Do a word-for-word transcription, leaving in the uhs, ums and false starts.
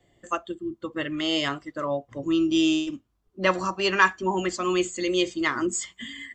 fatto tutto per me, anche troppo, quindi devo capire un attimo come sono messe le mie finanze.